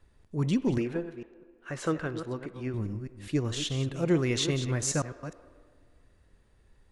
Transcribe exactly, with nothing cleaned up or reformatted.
Would you believe it? I sometimes look at you and feel ashamed, utterly ashamed of myself.